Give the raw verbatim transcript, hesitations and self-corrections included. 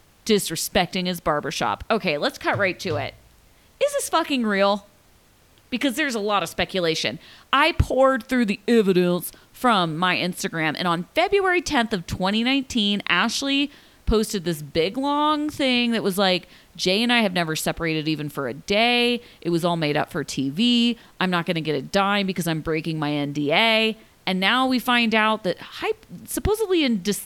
disrespecting his barbershop. Okay, let's cut right to it. Is this fucking real? Because there's a lot of speculation. I poured through the evidence from my Instagram, and on February tenth of twenty nineteen, Ashley posted this big long thing that was like, Jay and I have never separated even for a day. It was all made up for T V. I'm not going to get a dime because I'm breaking my N D A. And now we find out that hype, supposedly in De-